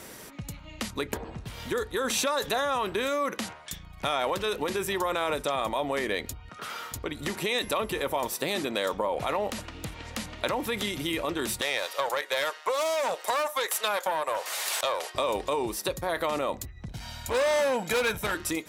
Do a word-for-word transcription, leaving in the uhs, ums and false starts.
Like, you're you're shut down, dude. All right, when does when does he run out of time? I'm waiting. But you can't dunk it if I'm standing there, bro. I don't I don't think he he understands. Oh, right there. Boom! Perfect snipe on him. Oh, oh, oh, step back on him. Boom! Good in thirteen.